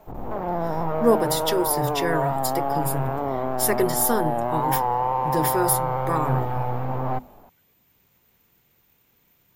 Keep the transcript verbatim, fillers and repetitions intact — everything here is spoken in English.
Robert Joseph Gerard Dickinson, second son of the first Baron.